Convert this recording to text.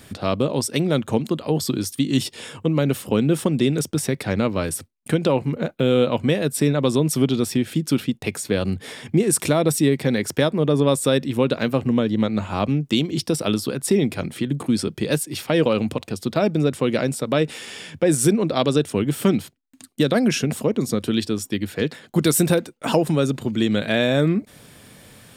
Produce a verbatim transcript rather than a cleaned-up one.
habe, aus England kommt und auch so ist wie ich und meine Freunde, von denen es bisher keiner weiß. Könnte auch, äh, auch mehr erzählen, aber sonst würde das hier viel zu viel Text werden. Mir ist klar, dass ihr keine Experten oder sowas seid. Ich wollte einfach nur mal jemanden haben, dem ich das alles so erzählen kann. Viele Grüße. P S, ich feiere euren Podcast total, bin seit Folge eins dabei, bei Sinn und Aber seit Folge fünf. Ja, dankeschön, freut uns natürlich, dass es dir gefällt. Gut, das sind halt haufenweise Probleme. Ähm...